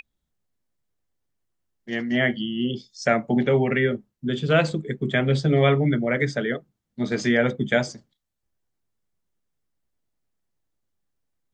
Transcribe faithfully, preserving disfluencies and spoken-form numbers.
Bien, bien, aquí está un poquito aburrido. De hecho, estaba su- escuchando ese nuevo álbum de Mora que salió. No sé si ya lo escuchaste.